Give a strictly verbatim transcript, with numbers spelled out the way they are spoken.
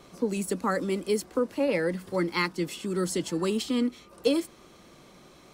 Police department is prepared for an active shooter situation if